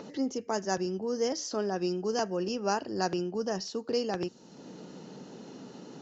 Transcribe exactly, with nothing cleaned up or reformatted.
Les principals avingudes són l'avinguda Bolívar, l'avinguda Sucre i l'avinguda